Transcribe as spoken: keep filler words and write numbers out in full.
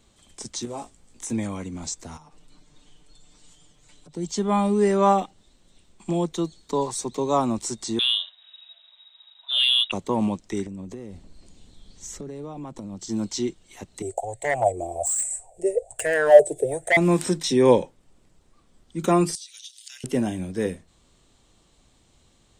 土は詰め終わりました。あと一番上はもうちょっと外側の土をかと思っているので、それはまた後々やっていこうと思います。で、今日はちょっと床の土を床の土がちょっと足りてないので、